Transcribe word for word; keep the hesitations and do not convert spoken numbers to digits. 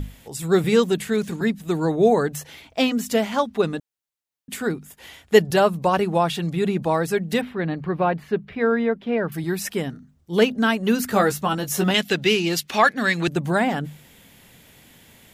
Reveal the Truth, Reap the Rewards aims to help women truth. The Dove body wash and beauty bars are different and provide superior care for your skin. Late night news correspondent Samantha Bee is partnering with the brand